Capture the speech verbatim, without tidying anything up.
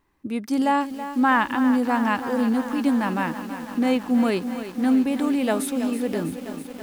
बिब्दिला मा आंनि राङा ओरैनो फैदों नामा? नै गुमै, नों बे दलिलाव सही होदों।